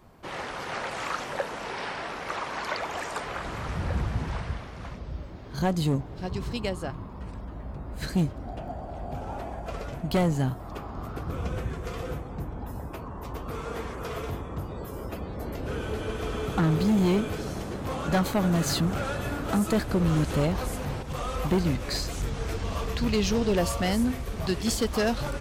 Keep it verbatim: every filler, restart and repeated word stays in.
Radio. Radio Free Gaza. Free. Gaza. Un billet d'information intercommunautaire Belux. Tous les jours de la semaine, de dix-sept heures